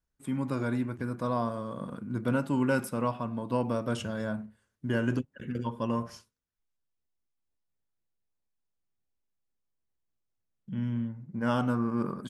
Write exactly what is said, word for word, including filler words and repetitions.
في موضة غريبة كده طالعة لبنات وولاد، صراحة الموضوع بقى بشع يعني. بيقلدوا كده وخلاص. امم لا انا